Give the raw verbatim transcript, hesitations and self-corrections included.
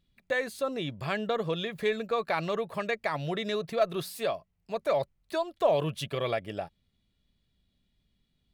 Tyson Evander ହୋଲିଫିଲ୍ଡଙ୍କ କାନରୁ ଖଣ୍ଡେ କାମୁଡ଼ି ନେଉଥିବା ଦୃଶ୍ୟ ମୋତେ ଅତ୍ୟନ୍ତ ଅରୁଚିକର ଲାଗିଲା।